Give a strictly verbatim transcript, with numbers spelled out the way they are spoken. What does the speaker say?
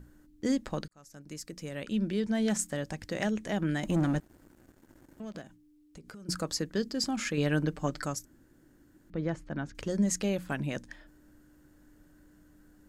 I podcasten diskuterar inbjudna gäster ett aktuellt ämne inom ett område. Det kunskapsutbyte som sker under podcast på gästernas kliniska erfarenhet